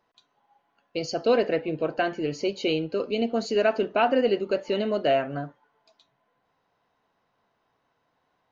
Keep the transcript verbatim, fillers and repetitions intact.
Pensatore tra i più importanti del Seicento, viene considerato il padre dell'educazione moderna.